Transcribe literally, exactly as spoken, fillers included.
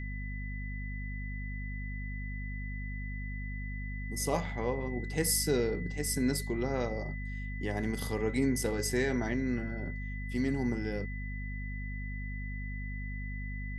صح اه، وبتحس بتحس الناس كلها يعني متخرجين سواسية، مع ان في منهم اللي